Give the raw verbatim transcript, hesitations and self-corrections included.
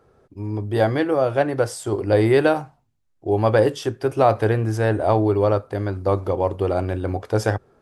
م- بيعملوا اغاني بس قليلة، وما بقتش بتطلع ترند زي الاول ولا بتعمل ضجة برضو، لان اللي مكتسح